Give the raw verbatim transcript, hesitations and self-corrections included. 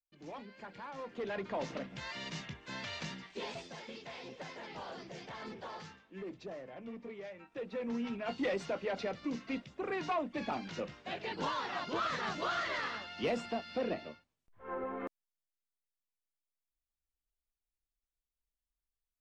Buon cacao che la ricopre. Fiesta diventa tre volte tanto. Leggera, nutriente, genuina, Fiesta piace a tutti tre volte tanto. Perché buona, buona, buona! Fiesta Ferrero.